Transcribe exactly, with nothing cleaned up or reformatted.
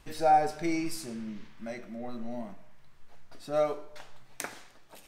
size piece and make more than one. So